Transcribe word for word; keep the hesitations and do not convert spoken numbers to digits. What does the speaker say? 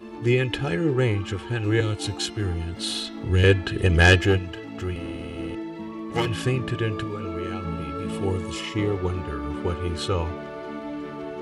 The entire range of Henriotte's experience, read, imagined, dreamed, one fainted into unreality before the sheer wonder of what he saw.